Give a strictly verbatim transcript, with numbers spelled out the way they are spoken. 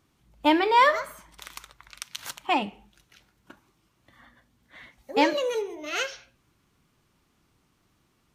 M and M's? Hey. M